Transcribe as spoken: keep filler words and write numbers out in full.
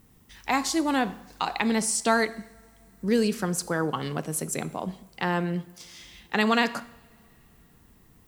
I actually want to, I'm going to start really from square one with this example. Um, and I want to